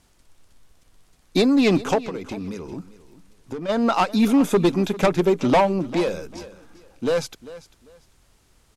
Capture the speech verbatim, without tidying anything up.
In the incorporating mill, the men are even forbidden to cultivate long beards, lest